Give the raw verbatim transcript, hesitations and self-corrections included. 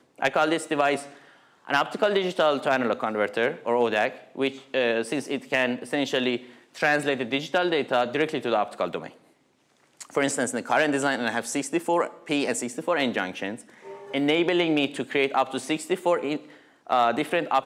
I call this device an optical digital to analog converter, or O D A C, which, uh, since it can essentially translate the digital data directly to the optical domain. For instance, in the current design, I have sixty-four P and sixty-four N junctions, enabling me to create up to sixty-four in, uh, different optical